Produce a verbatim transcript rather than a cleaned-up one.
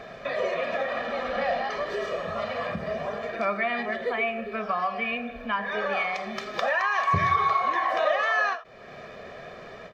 Program, we're playing Vivaldi, Not to the End.